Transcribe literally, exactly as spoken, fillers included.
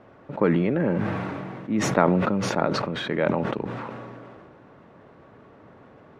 colina e estavam cansados quando chegaram ao topo.